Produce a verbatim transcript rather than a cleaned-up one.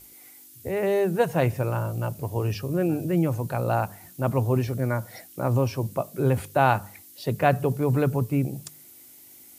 Ε, δεν θα ήθελα να προχωρήσω. Δεν, δεν νιώθω καλά να προχωρήσω και να, να δώσω λεφτά σε κάτι το οποίο βλέπω ότι